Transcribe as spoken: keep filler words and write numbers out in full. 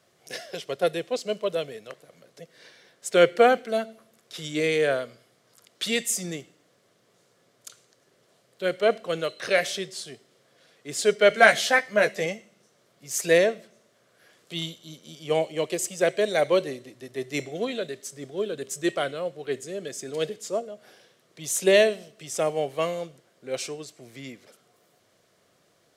Je ne m'attendais pas, ce n'est même pas dans mes notes ce matin. C'est un peuple qui est euh, piétiné. C'est un peuple qu'on a craché dessus. Et ce peuple-là, à chaque matin, il se lève, puis ils, ils ont, ils ont qu'est-ce qu'ils appellent là-bas des, des, des débrouilles, là, des petits débrouilles, là, des petits dépanneurs, on pourrait dire, mais c'est loin de ça. Là. Puis ils se lèvent, puis ils s'en vont vendre leurs choses pour vivre.